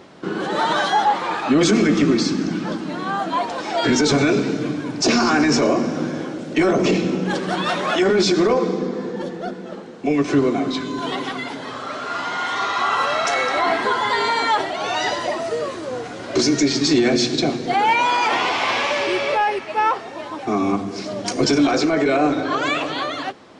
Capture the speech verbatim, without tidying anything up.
요즘 느끼고 있습니다. 그래서 저는 차 안에서 이렇게 이런 식으로 몸을 풀고 나오죠. 무슨 뜻인지 이해하시죠? 네! 이뻐 이뻐! 어, 어쨌든 마지막이라